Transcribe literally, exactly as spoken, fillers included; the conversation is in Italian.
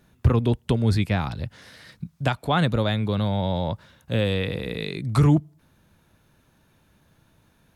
prodotto musicale. Da qua ne provengono eh, gruppi